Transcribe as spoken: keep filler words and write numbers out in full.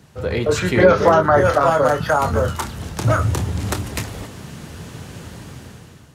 The H Q. You're gonna fly my chopper.